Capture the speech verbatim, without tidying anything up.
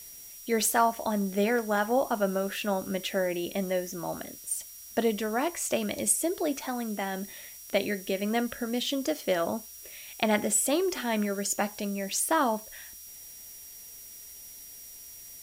yourself on their level of emotional maturity in those moments. But a direct statement is simply telling them that you're giving them permission to feel, and at the same time you're respecting yourself